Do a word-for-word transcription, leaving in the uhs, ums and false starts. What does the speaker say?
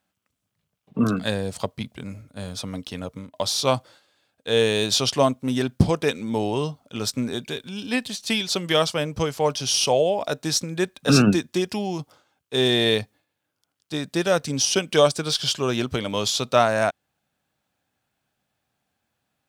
mm. øh, fra Bibelen, øh, som man kender dem. Og så, øh, så slår han dem ihjel på den måde, eller sådan øh, det, lidt i stil, som vi også var inde på i forhold til Saw, at det er sådan lidt, mm. altså det, det du, øh, det, det der er din synd, det er også det, der skal slå dig ihjel på en eller anden måde, så der er